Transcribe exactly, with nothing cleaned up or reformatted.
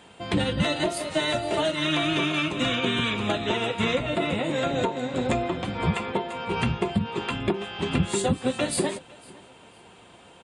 सुख